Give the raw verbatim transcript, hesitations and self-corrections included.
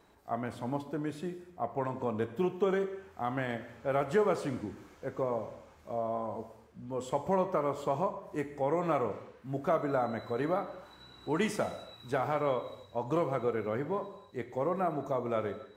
आमे समस्ते मिसी आपणक नेतृत्व रे आमे राज्यवासी को एक सफलतार सह ए कोरोनार मुकाबिला आमे करिबा। ओडिशा जहार अग्रभाग रे रहिबो ए कोरोना मुकाबिला रे